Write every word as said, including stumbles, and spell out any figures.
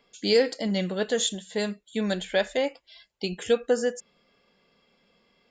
spielt in dem britischen Film "Human Traffic" den Clubbesitzer